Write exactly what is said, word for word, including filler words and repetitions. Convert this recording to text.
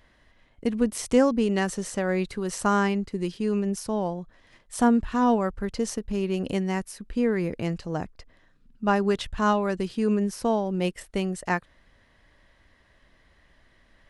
it would still be necessary to assign to the human soul some power participating in that superior intellect, by which power the human soul makes things act.